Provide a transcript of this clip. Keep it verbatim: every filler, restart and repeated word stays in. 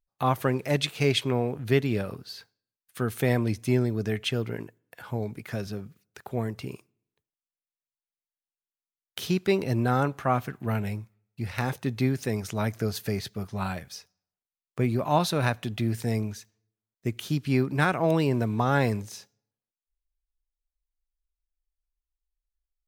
offering educational videos for families dealing with their children at home because of the quarantine. Keeping a nonprofit running, you have to do things like those Facebook Lives, but you also have to do things that keep you not only in the minds